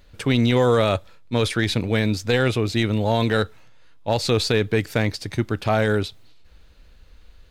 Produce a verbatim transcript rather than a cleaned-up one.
Between your uh, most recent wins, theirs was even longer. Also say a big thanks to Cooper Tires.